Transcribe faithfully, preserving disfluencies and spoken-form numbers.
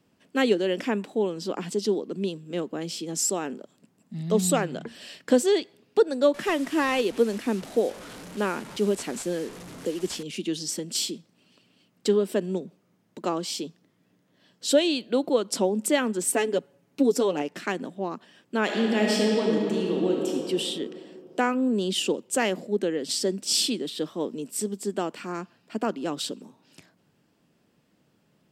那有的人看破了说啊，这就是我的命，没有关系，那算了，都算了。嗯、可是不能够看开，也不能看破，那就会产生的一个情绪就是生气，就会愤怒、不高兴。所以如果从这样子三个步骤来看的话，那应该先问的第一个问题就是，当你所在乎的人生气的时候，你知不知道他他到底要什么？